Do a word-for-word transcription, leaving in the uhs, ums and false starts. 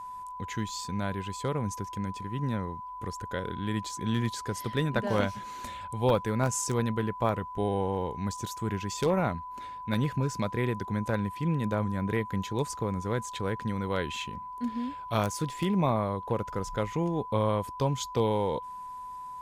учусь на режиссера в Институте кино и телевидения, просто такое лирическое, лирическое отступление такое. Да. Вот, и у нас сегодня были пары по мастерству режиссера. На них мы смотрели документальный фильм недавний Андрея Кончаловского, называется «Человек неунывающий». Угу. А, суть фильма, коротко расскажу, в том, что